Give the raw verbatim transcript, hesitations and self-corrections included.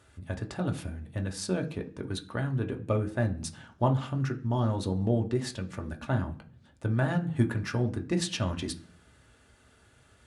at a telephone in a circuit that was grounded at both ends, one hundred miles or more distant from the cloud. The man who controlled the discharges